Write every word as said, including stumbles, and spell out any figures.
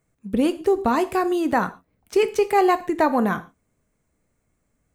Brake ᱫᱚ ᱵᱟᱭ ᱠᱟᱹᱢᱤᱭᱮᱫᱟ᱾ ᱪᱮᱫ ᱪᱮᱠᱟᱭ ᱞᱟᱹᱠᱛᱤ ᱛᱟᱵᱚᱱᱟ?